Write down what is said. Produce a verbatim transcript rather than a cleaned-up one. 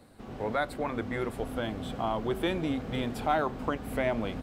Well, that's one of the beautiful things. Uh, within the, the entire print family,